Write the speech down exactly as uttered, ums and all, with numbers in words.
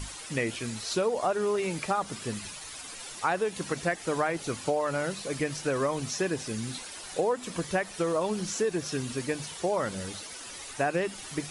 nations so utterly incompetent either to protect the rights of foreigners against their own citizens or to protect their own citizens against foreigners, that it